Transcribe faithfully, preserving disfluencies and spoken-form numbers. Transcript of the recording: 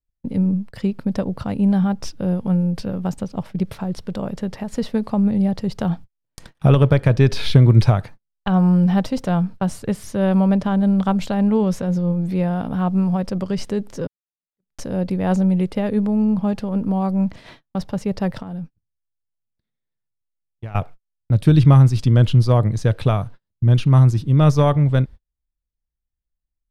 im Krieg mit der Ukraine hat äh, und äh, was das auch für die Pfalz bedeutet. Herzlich willkommen, Ilja Tüchter. Hallo Rebecca Ditt, schönen guten Tag. Ähm, Herr Tüchter, was ist äh, momentan in Ramstein los? Also wir haben heute berichtet, äh, diverse Militärübungen heute und morgen. Was passiert da gerade? Ja, natürlich machen sich die Menschen Sorgen, ist ja klar. Die Menschen machen sich immer Sorgen, wenn